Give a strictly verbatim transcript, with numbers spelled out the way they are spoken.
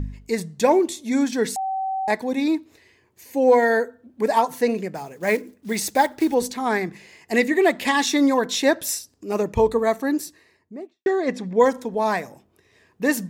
is don't use your equity for without thinking about it, right? Respect people's time. And if you're going to cash in your chips, another poker reference, make sure it's worthwhile. This